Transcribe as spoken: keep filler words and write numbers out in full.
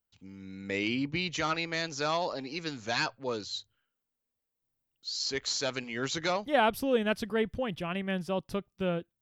maybe Johnny Manziel, and even that was six, seven years ago. Yeah, absolutely, and that's a great point. Johnny Manziel took the